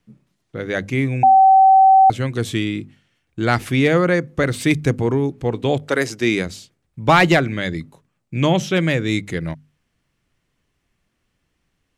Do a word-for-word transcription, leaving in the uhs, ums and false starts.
Desde aquí una información que si la fiebre persiste por, por dos, tres días, vaya al médico. No se medique, no.